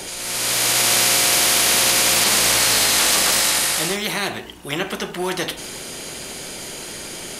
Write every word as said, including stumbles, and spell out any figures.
And there you have it. We end up with a board that